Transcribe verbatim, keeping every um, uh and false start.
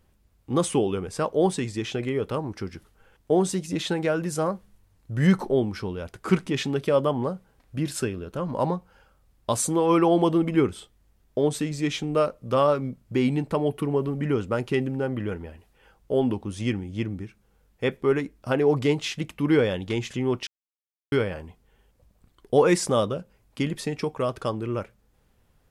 Nasıl oluyor mesela? on sekiz yaşına geliyor, tamam mı çocuk? on sekiz yaşına geldiği zaman büyük olmuş oluyor artık. kırk yaşındaki adamla bir sayılıyor, tamam mı? Ama aslında öyle olmadığını biliyoruz. on sekiz yaşında daha beynin tam oturmadığını biliyoruz. Ben kendimden biliyorum yani. on dokuz, yirmi, yirmi bir. Hep böyle hani o gençlik duruyor yani. Gençliğin o duruyor yani. O esnada gelip seni çok rahat kandırırlar.